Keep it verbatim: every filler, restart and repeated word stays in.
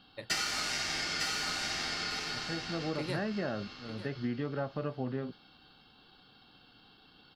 अच्छा इसमें वो रखना है क्या, देख वीडियोग्राफर और फोटो